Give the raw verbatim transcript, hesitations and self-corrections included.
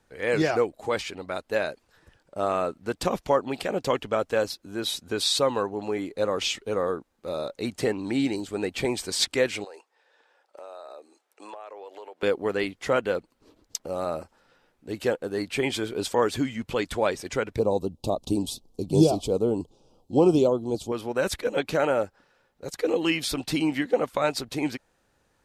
There's yeah. no question about that. Uh, the tough part, and we kind of talked about that this this summer when we at our at our uh, A ten meetings when they changed the scheduling uh, model a little bit, where they tried to uh, they they changed it as far as who you play twice. They tried to pit all the top teams against yeah. each other, and one of the arguments was, well, that's going to kind of that's going to leave some teams. You're going to find some teams that